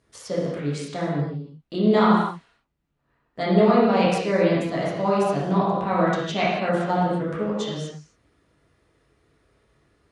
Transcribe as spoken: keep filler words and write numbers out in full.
said the priest sternly. Enough! Then, knowing by experience that his voice had not the power to check her flood of reproaches,